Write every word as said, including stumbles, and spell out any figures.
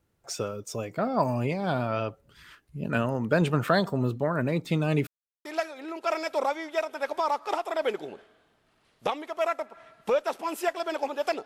So it's like, oh, yeah, you know, Benjamin Franklin was born in eighteen ninety-five.